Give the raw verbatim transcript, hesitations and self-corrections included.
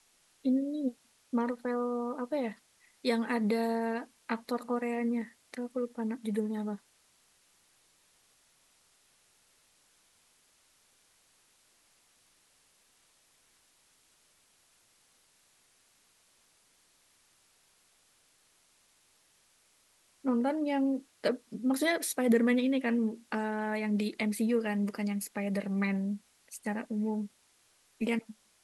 Ini Marvel apa ya? Yang ada aktor Koreanya. Tuh aku lupa nak judulnya apa. Nonton yang eh, maksudnya Spider-Man ini kan eh, yang di M C U kan, bukan yang Spider-Man secara umum. Iya.